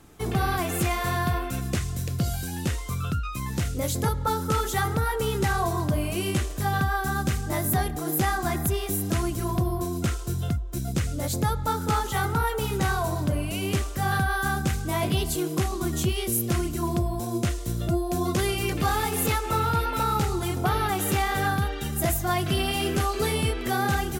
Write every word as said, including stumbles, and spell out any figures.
На что похожа мамина улыбка, на зорьку золотистую. На что похожа мамина улыбка, на реченьку лучистую. Улыбайся, мама, улыбайся, со своей улыбкою.